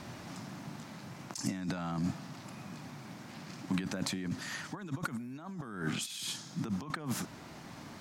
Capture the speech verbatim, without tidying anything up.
And um, we'll get that to you. We're in the book of Numbers, the book of